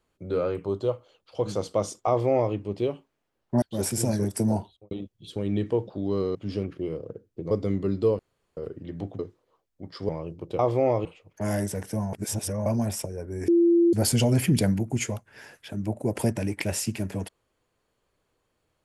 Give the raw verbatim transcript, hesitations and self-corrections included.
de Harry Potter. Je crois que ça se passe avant Harry Potter. Ouais, ouais, c'est Surtout, ça, ils sont, ils exactement. sont, ils sont à une époque où, euh, plus jeune que, euh, que dans Dumbledore, euh, il est beaucoup, euh, où tu vois Harry Potter. Avant Harry Potter. Ouais, exactement. Mais ça, c'est vraiment mal, ça. Il y avait... Bah, ce genre de film, j'aime beaucoup, tu vois. J'aime beaucoup. Après, t'as les classiques un peu.